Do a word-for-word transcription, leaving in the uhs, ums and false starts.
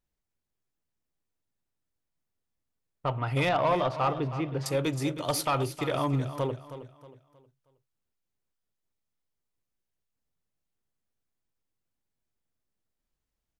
طب ما هي اه الاسعار بتزيد، بس هي بتزيد اسرع بكتير قوي من الطلب.